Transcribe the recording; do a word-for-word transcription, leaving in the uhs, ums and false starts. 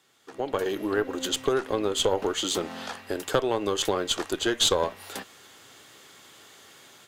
one by eight, we were able to just put it on the sawhorses and, and cut along those lines with the jigsaw.